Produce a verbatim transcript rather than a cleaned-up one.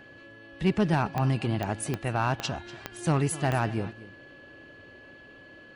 Pripada onoj generaciji pevača, solista radio